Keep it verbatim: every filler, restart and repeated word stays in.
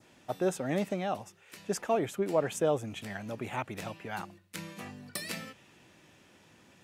about this or anything else, just call your Sweetwater sales engineer and they'll be happy to help you out.